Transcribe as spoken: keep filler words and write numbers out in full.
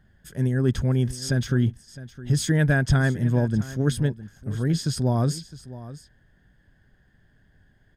in the early twentieth century. History at that time involved enforcement of racist laws.